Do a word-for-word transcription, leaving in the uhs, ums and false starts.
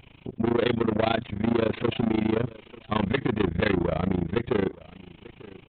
we were able to watch via social media. Um, Victor did very well. I mean, Victor,